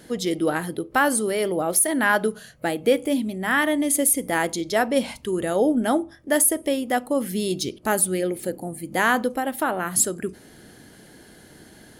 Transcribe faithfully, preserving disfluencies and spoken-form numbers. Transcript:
de Eduardo Pazuello ao Senado vai determinar a necessidade de abertura ou não da C P I da Covid. Pazuello foi convidado para falar sobre o